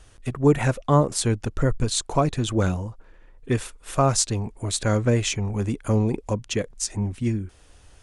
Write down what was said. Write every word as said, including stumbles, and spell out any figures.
It would have answered the purpose quite as well if fasting or starvation were the only objects in view.